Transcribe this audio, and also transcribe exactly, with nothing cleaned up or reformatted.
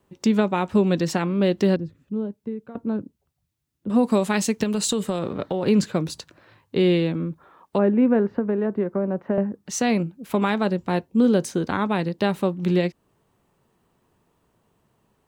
de var bare på med det samme med det her. Det er godt, når H K var faktisk ikke dem, der stod for overenskomst. Øhm, og alligevel så vælger de at gå ind og tage sagen. For mig var det bare et midlertidigt arbejde, derfor ville jeg ikke